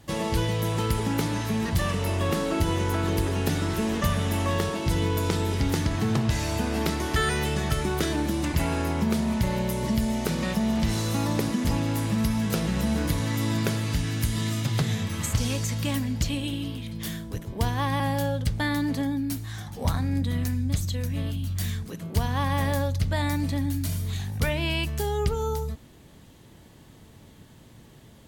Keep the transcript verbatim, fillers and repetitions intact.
Mistakes are guaranteed with wild abandon. Wonder, mystery with wild abandon. Break the